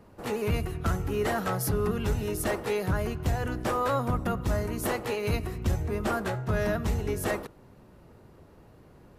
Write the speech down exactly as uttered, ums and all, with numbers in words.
आंकी हासू लुई सके हाई करू तो होटो परी सके जब मदप मिली सके।